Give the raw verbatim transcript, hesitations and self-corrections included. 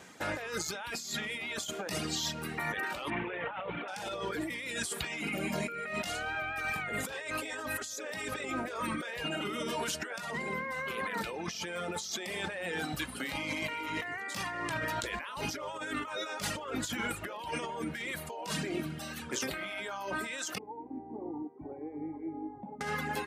As I see his face, and humbly I'll bow at his feet, and thank him for saving a man who was drowning in an ocean of sin and defeat. And I'll join my loved ones who've gone on before me, as we all his glory proclaim.